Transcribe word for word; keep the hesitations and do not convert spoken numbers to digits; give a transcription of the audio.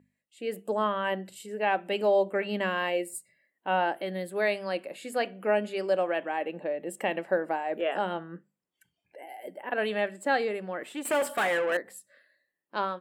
She's blonde. She's got big old green eyes. Uh, and is wearing like, she's like grungy Little Red Riding Hood is kind of her vibe. Yeah. Um, I don't even have to tell you anymore. She sells fireworks. Um,